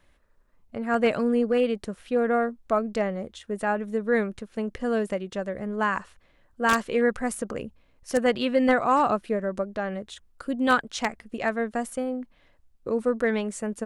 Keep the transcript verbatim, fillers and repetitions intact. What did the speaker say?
and how they only waited till Fyodor Bogdanich was out of the room to fling pillows at each other and laugh, laugh irrepressibly, so that even their awe of Fyodor Bogdanich could not check the effervescing, overbrimming sense